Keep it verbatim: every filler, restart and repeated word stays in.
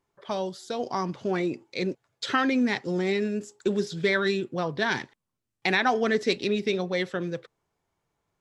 post, so on point, and turning that lens, it was very well done. And I don't want to take anything away from the